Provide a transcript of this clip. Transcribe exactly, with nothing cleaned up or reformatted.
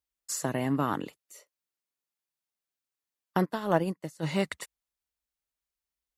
än vanligt. Han talar inte så högt